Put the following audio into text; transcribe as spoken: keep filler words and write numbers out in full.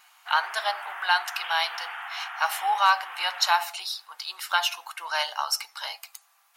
anderen Umlandgemeinden hervorragend wirtschaftlich und infrastrukturell ausgeprägt.